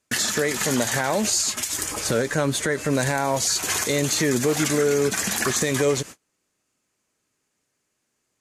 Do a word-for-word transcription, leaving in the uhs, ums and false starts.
straight from the house. So it comes straight from the house into the Boogie Blue, which then goes